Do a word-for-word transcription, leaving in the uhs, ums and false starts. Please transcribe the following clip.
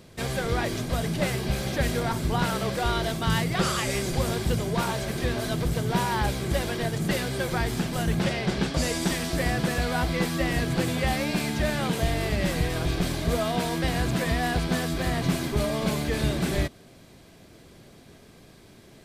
So rich but a king, stranger I blind, oh God in my eyes. Word to the wise, get you the book of lies. Seven in the seals, so righteous blood of king. Makes you tramp in a rocket dance with the angel land. Romance, Christmas, smash, broken.